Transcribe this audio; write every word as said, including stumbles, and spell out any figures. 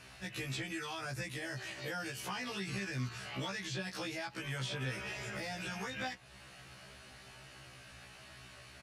It continued on. I think Aaron, Aaron had finally hit him. What exactly happened yesterday? And uh, way back